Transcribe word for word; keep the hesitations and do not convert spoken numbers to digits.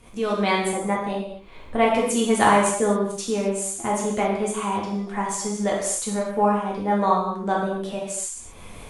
The old man said nothing, but I could see his eyes fill with tears as he bent his head and pressed his lips to her forehead in a long, loving kiss.